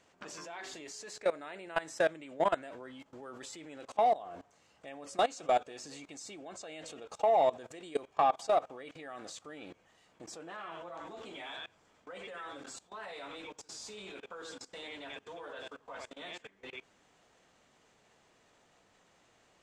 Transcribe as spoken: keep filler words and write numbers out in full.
This is actually a Cisco ninety-nine seventy-one that we're, we're receiving the call on. And what's nice about this is you can see once I answer the call, the video pops up right here on the screen. And so now what I'm looking at, right there on the display, I'm able to see the person standing at the door that's requesting entry. They